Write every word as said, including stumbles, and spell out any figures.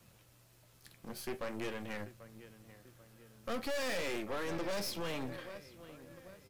Let's see if I can get in here. Okay, we're in the West Wing.